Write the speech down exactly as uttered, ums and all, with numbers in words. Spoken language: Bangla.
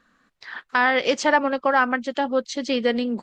আর এছাড়া মনে করো আমার যেটা হচ্ছে যে ইদানিং